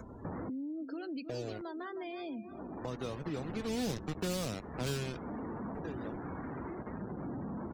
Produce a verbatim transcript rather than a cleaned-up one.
음, 그럼 믿기만 어. 하네. 맞아. 근데 연기도 진짜 잘 했거든요.